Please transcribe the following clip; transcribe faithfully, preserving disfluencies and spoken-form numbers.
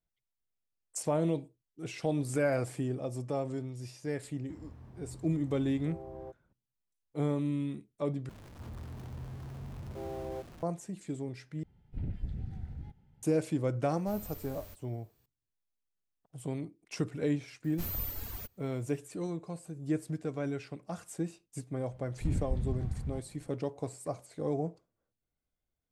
zweihundert ist schon sehr viel. Also da würden sich sehr viele es umüberlegen. Ähm, aber die zwanzig für so ein Spiel sehr viel, weil damals hat ja so, so ein Triple A spiel äh, sechzig Euro gekostet, jetzt mittlerweile schon achtzig. Sieht man ja auch beim FIFA und so, wenn ein neues FIFA-Job kostet es achtzig Euro.